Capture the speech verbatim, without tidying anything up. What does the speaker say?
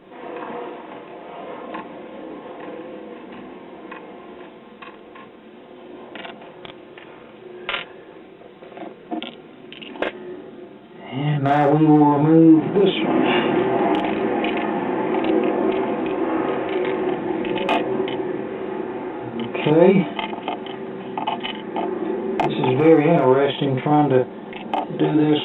And now we will remove this one. Okay. This is very interesting trying to do this